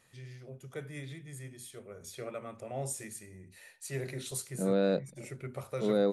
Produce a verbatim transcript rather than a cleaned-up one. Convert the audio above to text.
J'ai- En tout cas, des- j'ai des idées sur, euh, sur la maintenance. Et c'est, s'il y a quelque chose qui Ouais, s'intéresse, je peux partager. ouais,